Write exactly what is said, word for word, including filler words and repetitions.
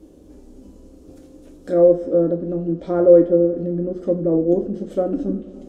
drauf, äh, damit noch ein paar Leute in den Genuss kommen, blaue Rosen zu pflanzen.